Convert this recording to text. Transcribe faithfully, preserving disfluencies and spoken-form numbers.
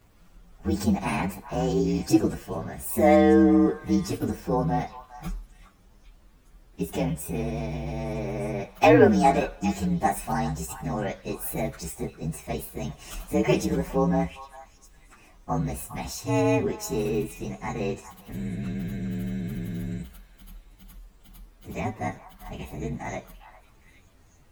we can add a jiggle deformer. So the jiggle deformer is going to error when we add it. You can, that's fine, just ignore it. It's uh, just an interface thing. So create jiggle deformer on this mesh here, which is been added. Um, did I add that? I guess I didn't add it.